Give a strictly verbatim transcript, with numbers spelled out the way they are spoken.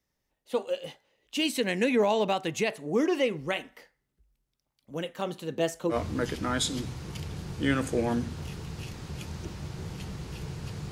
So, uh, Jason, I know you're all about the Jets. Where do they rank when it comes to the best coach? Well, make it nice and uniform.